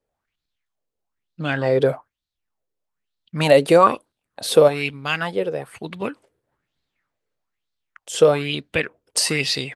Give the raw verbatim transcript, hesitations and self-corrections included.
Me alegro. Mira, yo soy manager de fútbol. Soy, pero sí, sí,